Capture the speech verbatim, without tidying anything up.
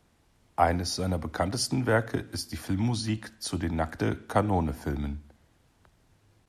Eines seiner bekanntesten Werke ist die Filmmusik zu den Nackte Kanone-Filmen.